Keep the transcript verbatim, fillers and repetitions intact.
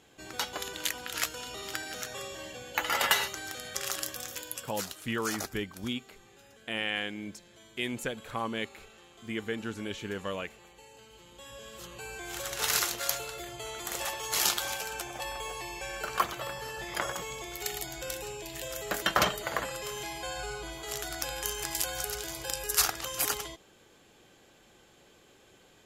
called Fury's Big Week, and in said comic, the Avengers Initiative are like